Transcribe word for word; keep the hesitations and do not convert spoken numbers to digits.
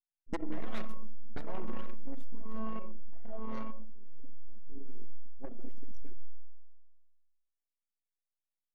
the right boundary is defined by our human relationship.